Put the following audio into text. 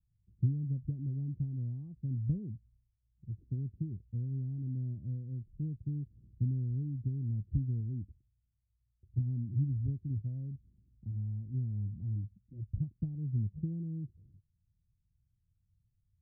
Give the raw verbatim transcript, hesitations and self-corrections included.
He ends up getting the one-timer off, and boom, it's four two early on in the, or, or four two, and they regain that two-goal lead. Um, he was working hard, uh, you know, on, on puck battles in the corners.